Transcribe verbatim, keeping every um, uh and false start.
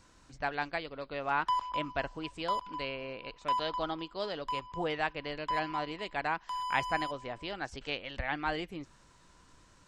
blanca, yo creo que va en perjuicio, de sobre todo económico, de lo que pueda querer el Real Madrid de cara a esta negociación. Así que el Real Madrid